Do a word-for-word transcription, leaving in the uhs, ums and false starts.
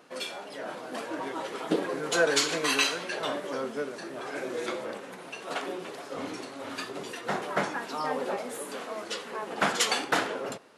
Is there everything is there? Oh, charger. Hello guys.